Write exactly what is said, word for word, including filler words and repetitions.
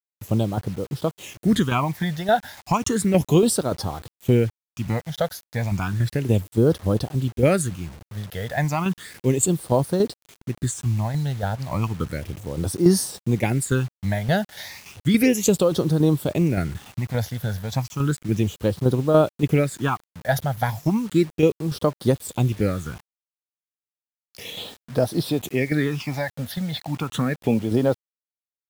von der Marke Birkenstock. Gute Werbung für die Dinger. Heute ist ein noch größerer Tag für die Birkenstocks. Der Sandalenhersteller, der wird heute an die Börse gehen, will Geld einsammeln und ist im Vorfeld mit bis zu neun Milliarden Euro bewertet worden. Das ist eine ganze Menge. Wie will sich das deutsche Unternehmen verändern? Nikolaus Liefner ist Wirtschaftsjournalist, mit dem sprechen wir drüber. Nikolaus, ja, erstmal, warum geht Birkenstock jetzt an die Börse? Das ist jetzt ehrlich gesagt ein ziemlich guter Zeitpunkt. Wir sehen das